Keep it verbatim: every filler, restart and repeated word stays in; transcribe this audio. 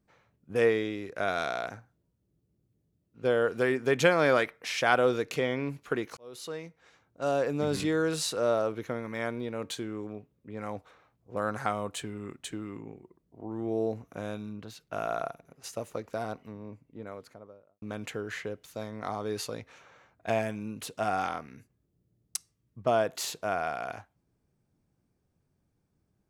they uh, they're they they generally like shadow the king pretty closely uh, in those mm-hmm. years uh, of becoming a man. You know, to you know learn how to to rule and uh, stuff like that, and you know it's kind of a mentorship thing, obviously, and um, but uh,